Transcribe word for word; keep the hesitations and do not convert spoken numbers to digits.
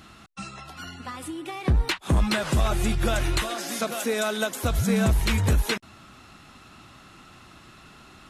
हम मैं बाजीगर, सबसे अलग सबसे असली।